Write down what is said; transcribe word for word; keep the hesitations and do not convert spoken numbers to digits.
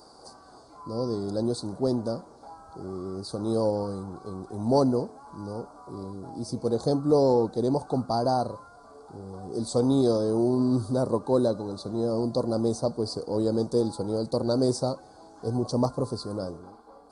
¿no? Del año cincuenta, eh, sonido en, en, en mono, ¿no? Eh, y si por ejemplo queremos comparar eh, el sonido de un, una rocola con el sonido de un tornamesa, pues obviamente el sonido del tornamesa es mucho más profesional, ¿no?